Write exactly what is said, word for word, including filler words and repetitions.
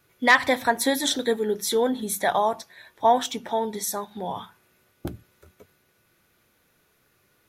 Nach der Französischen Revolution hieß der Ort "Branche du Pont de Saint-Maur".